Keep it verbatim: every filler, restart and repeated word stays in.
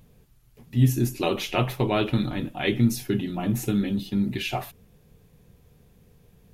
Dies ist laut Stadtverwaltung ein eigens für die Mainzelmännchen geschaffen.